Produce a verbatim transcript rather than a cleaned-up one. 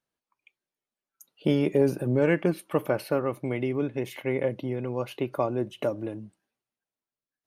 He is Emeritus Professor of Medieval History at University College Dublin.